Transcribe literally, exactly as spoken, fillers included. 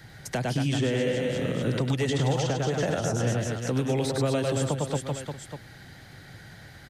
taký, že to bude ešte horšie ako je teraz. To by bolo skvelé. Stop, stop, stop, stop, stop.